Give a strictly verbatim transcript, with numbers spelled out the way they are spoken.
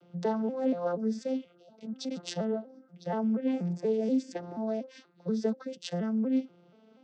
damuwe wabuze ibyicaro byamurenze yahisemo we kuza kwicara muri